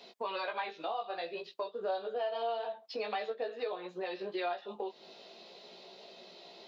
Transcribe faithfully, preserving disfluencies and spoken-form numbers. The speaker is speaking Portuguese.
quando eu era mais nova, né, vinte e poucos anos, era, tinha mais ocasiões, né? Hoje em dia eu acho um pouco